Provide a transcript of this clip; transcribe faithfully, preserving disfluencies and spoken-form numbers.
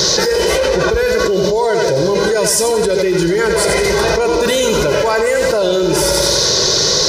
O prédio comporta uma ampliação de atendimentos para trinta, quarenta anos.